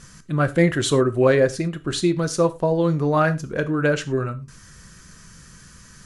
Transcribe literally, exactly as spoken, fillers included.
In my fainter sort of way, I seemed to perceive myself following the lines of Edward Ashburnham.